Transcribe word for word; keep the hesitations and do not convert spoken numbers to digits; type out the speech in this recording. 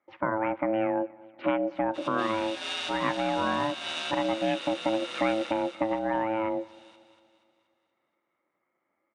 far away from you tends to apply wherever you are, but in the future it's going to be strange because it really is.